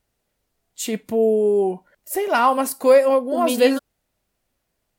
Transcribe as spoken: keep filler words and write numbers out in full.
Tipo, sei lá, umas coisas, algumas vezes